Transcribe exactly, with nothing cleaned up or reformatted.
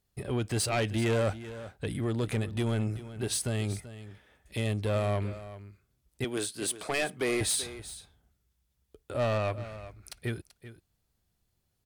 with this idea that you were looking at doing this thing, and um, it was this plant-based. Uh, it, it